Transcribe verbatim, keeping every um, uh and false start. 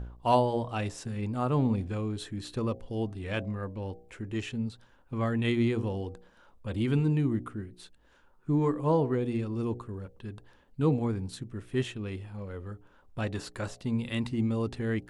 All, I say, not only those who still uphold the admirable traditions of our Navy of old, but even the new recruits, who were already a little corrupted, no more than superficially, however, by disgusting anti-military